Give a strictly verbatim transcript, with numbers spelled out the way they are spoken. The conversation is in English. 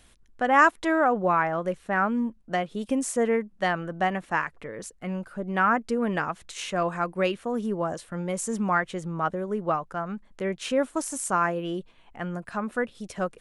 But after a while they found that he considered them the benefactors and could not do enough to show how grateful he was for Missus March's motherly welcome, their cheerful society, and the comfort he took